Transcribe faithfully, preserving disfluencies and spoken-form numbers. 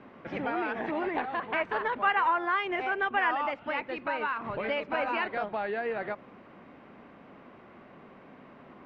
Sí, para Zuli. Eso no es para online, eso no es para no, después, de aquí después, para abajo. Después, para ¿cierto? Acá para allá y de acá.